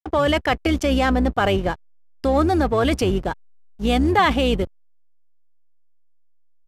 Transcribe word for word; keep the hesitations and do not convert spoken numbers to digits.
പോലെ കട്ടിൽ ചെയ്യാമെന്ന് പറയുക, തോന്നുന്ന പോലെ ചെയ്യുക. എന്താ ഹേ ഇത്?